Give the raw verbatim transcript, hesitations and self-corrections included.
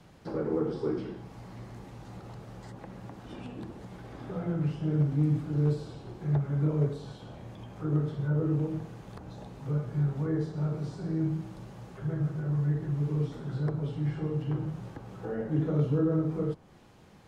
by the legislature. I understand the need for this, and I know it's pretty much inevitable, but in a way it's not the same commitment that we're making with those examples you showed, Jim. Correct. Because we're going to put